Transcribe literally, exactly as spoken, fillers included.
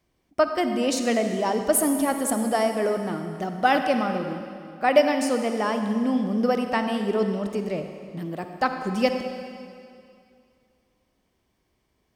ಪಕ್ಕದ್ ದೇಶಗಳಲ್ಲಿ ಅಲ್ಪಸಂಖ್ಯಾತ ಸಮುದಾಯಗಳೋರ್ನ ದಬ್ಬಾಳ್ಕೆ ಮಾಡೋದು, ಕಡೆಗಣ್ಸೋದೆಲ್ಲ ಇನ್ನೂ ಮುಂದುವರಿತಾನೇ ಇರೋದ್ ನೋಡ್ತಿದ್ರೆ ನಂಗ್ ರಕ್ತ ಕುದಿಯತ್ತೆ.